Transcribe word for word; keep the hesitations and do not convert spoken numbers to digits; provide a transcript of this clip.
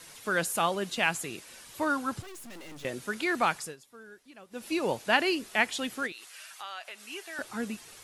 for a solid chassis, for a replacement engine, for gearboxes, for, you know, the fuel. That ain't actually free. Uh, and neither are the